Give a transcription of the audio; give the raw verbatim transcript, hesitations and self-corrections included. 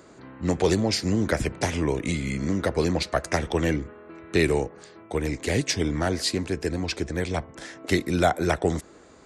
no podemos nunca aceptarlo y nunca podemos pactar con él, pero con el que ha hecho el mal siempre tenemos que tener la, que la, la confianza